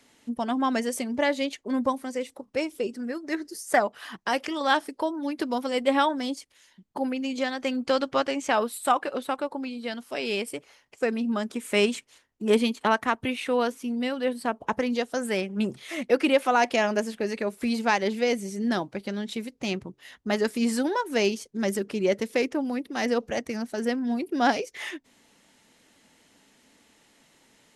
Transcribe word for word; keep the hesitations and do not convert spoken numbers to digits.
Um pão normal, mas assim, pra gente, no pão francês ficou perfeito. Meu Deus do céu. Aquilo lá ficou muito bom. Falei, de- realmente, comida indiana tem todo o potencial. Só que, só que eu comi indiano foi esse, que foi minha irmã que fez. E a gente, ela caprichou assim, meu Deus do céu, aprendi a fazer. Min- Eu queria falar que era uma dessas coisas que eu fiz várias vezes. Não, porque eu não tive tempo. Mas eu fiz uma vez, mas eu queria ter feito muito mais. Eu pretendo fazer muito mais.